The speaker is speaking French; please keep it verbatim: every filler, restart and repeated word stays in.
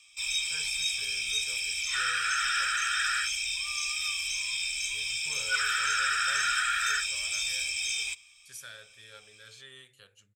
Ça a été aménagé, qu'il y a du